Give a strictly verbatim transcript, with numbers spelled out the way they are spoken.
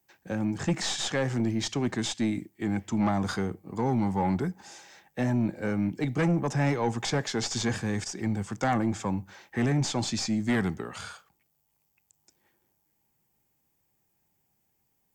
Een Grieks schrijvende historicus die in het toenmalige Rome woonde. En um, ik breng wat hij over Xerxes te zeggen heeft in de vertaling van Helene Sansisi Weerdenburg.